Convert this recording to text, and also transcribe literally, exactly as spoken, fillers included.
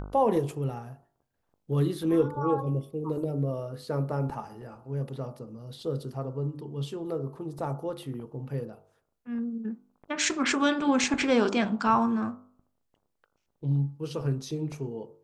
爆裂出来，我一直没有朋友他们烘的那么像蛋挞一样，我也不知道怎么设置它的温度。我是用那个空气炸锅去烘焙的。嗯，那是不是温度设置的有点高呢？嗯，不是很清楚。